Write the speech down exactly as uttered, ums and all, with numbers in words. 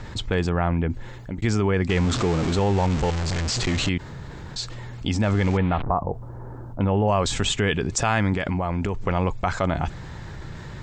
players around him, and because of the way the game was going, it was all long balls against two huge. He's never going to win that battle. And although I was frustrated at the time and getting wound up, when I look back on it, I